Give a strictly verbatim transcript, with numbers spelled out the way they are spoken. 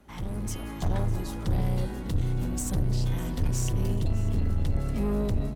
Patterns of clovers red in sunshine asleep.